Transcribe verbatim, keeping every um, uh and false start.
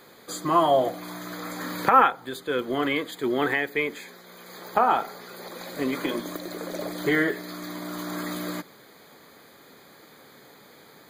Small pipe, just a one inch to one half inch pipe, and you can hear it